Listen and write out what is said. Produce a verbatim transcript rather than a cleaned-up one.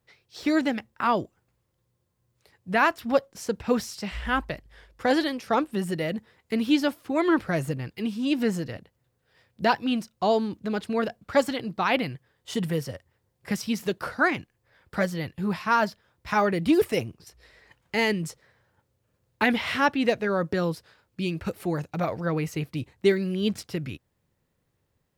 Hear them out. That's what's supposed to happen. President Trump visited, and he's a former president, and he visited. That means all the much more that President Biden should visit, because he's the current president who has power to do things. And I'm happy that there are bills being put forth about railway safety. There needs to be.